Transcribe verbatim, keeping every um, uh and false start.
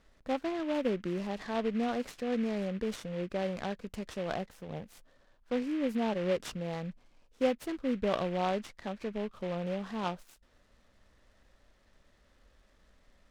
Governor Weatherby had harbored no extraordinary ambition regarding architectural excellence, for he was not a rich man. He had simply built a large, comfortable colonial house.